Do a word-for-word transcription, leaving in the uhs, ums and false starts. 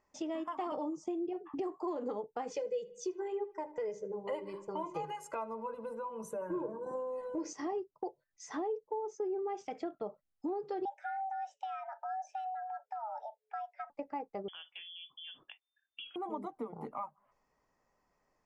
私が行った温泉旅、旅行の場所で一番良かったです、登え、別温本当泉。ですか？登別温泉。うん、もうえ最高、最高すぎました。ちょっと、本当に感動して、あの、温泉の素をいっぱい買って帰ったぐらい。ー、でもだって、あ、